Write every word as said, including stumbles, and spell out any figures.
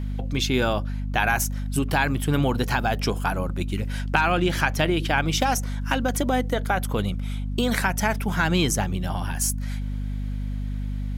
میشه یا در اصل زودتر میتونه مورد توجه قرار بگیره. به هر حال یه خطریه که همیشه هست. البته باید دقت کنیم این خطر تو همه زمینه ها هست.